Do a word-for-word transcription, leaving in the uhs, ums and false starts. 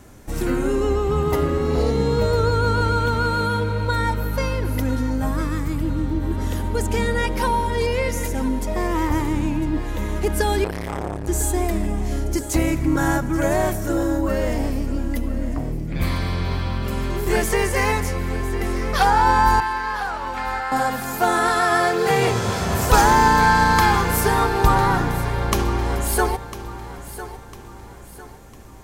To say, to take my breath away. This is it. Oh, I finally found someone. Someone.